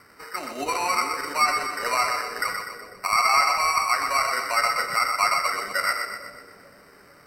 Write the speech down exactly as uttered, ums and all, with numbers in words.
ஓராறு பெரும்பாலும் தேவாலயத்திலும் தாராளமான ஆய்வாளர்கள் பாடப்பட்டால் பாடப்படுகின்றனர்.